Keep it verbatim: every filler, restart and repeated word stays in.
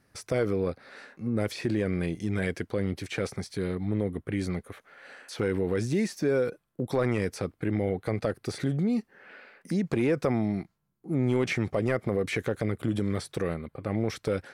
ставила на Вселенной и на этой планете, в частности, много признаков своего воздействия, уклоняется от прямого контакта с людьми, и при этом не очень понятно вообще, как она к людям настроена, потому что